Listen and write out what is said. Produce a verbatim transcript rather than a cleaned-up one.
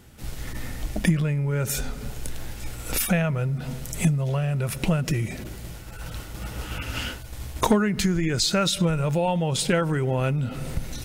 dealing with famine in the land of plenty. According to the assessment of almost everyone,